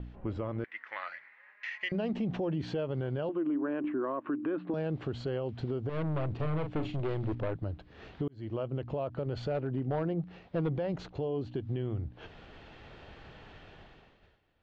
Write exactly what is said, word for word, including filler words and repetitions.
was on the decline. In nineteen forty-seven, an elderly rancher offered this land for sale to the then Montana Fish and Game Department. It was eleven o'clock on a Saturday morning, and the banks closed at noon.